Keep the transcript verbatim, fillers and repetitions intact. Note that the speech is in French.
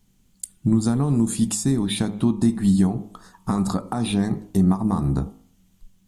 Nous allons nous fixer au château d'Aiguillon, entre Agen et Marmande.